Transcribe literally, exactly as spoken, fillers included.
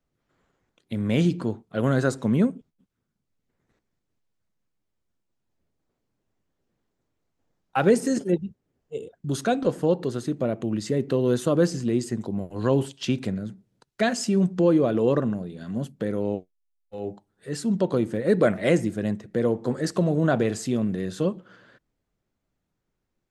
En México, ¿alguna vez has comido? A veces, le di- eh, buscando fotos así para publicidad y todo eso, a veces le dicen como roast chicken, es casi un pollo al horno, digamos, pero o- es un poco diferente. Bueno, es diferente, pero co- es como una versión de eso.